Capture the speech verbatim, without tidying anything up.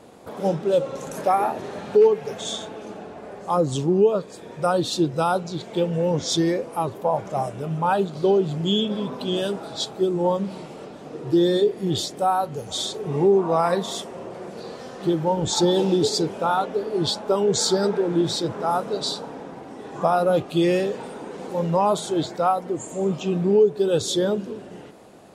completar todas as ruas das cidades que vão ser asfaltadas. Mais dois mil e quinhentos quilômetros de estradas rurais que vão ser licitadas, estão sendo licitadas para que o nosso estado continue crescendo